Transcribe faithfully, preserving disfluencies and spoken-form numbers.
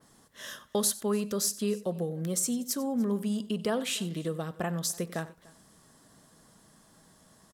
O spojitosti obou měsíců mluví i další lidová pranostika.